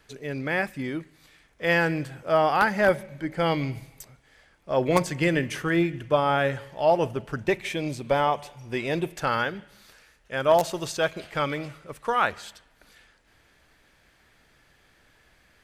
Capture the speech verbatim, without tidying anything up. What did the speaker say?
in Matthew, and uh, I have become uh, once again intrigued by all of the predictions about the end of time and also the second coming of Christ.